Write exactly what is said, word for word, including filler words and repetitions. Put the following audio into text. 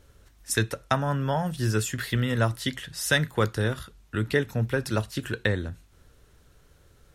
Cet amendement vise à supprimer l'article cinq quater, lequel complète l'article L.